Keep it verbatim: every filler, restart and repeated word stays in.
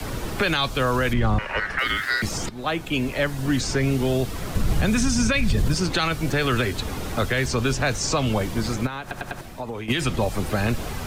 been out there already on liking every single, and this is his agent. This is Jonathan Taylor's agent. Okay, so this has some weight. This is not, although he is a Dolphin fan,